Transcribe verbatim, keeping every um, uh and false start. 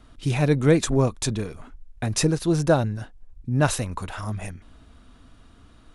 He had a great work to do. Until it was done, nothing could harm him.